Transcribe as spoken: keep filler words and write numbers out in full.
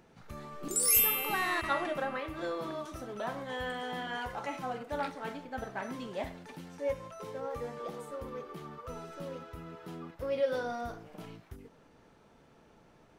Coklat, kamu udah pernah main belum? Seru banget. Oke, kalau gitu langsung aja kita bertanding ya. Sweet, dua, dua, tiga, sweet, sweet. Uwi dulu.